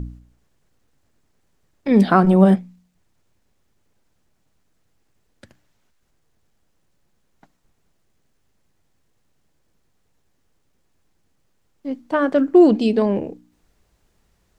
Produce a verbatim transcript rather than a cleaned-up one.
嗯，好，你问。最大的陆地动物，